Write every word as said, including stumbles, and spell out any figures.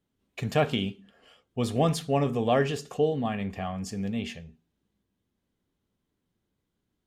Kentucky was once one of the largest coal mining towns in the nation.